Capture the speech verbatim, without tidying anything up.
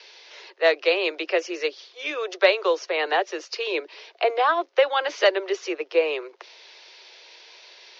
that game because he's a huge Bengals fan. That's his team. And now they want to send him to see the game.